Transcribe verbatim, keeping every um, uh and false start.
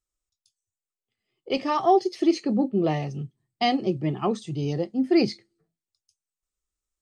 Ik ha altyd Fryske boeken lêzen en ik bin ôfstudearre yn Frysk.